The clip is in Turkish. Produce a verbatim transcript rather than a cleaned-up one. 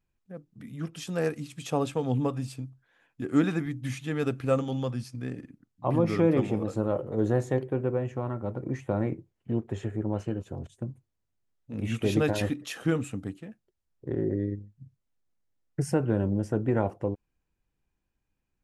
Ya, yurt dışında her- hiçbir çalışmam olmadığı için, ya öyle de bir düşüncem ya da planım olmadığı için de Ama bilmiyorum şöyle bir tam şey, olarak. mesela özel sektörde ben şu ana kadar üç tane yurt dışı firmasıyla çalıştım. Hı, yurt İşte bir dışına tane çık- çıkıyor musun peki? e, kısa dönem, mesela bir haftalık